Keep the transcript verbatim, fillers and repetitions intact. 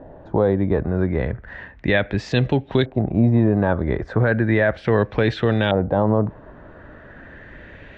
way to get into the game. The app is simple, quick, and easy to navigate. So head to the App Store or Play Store now to download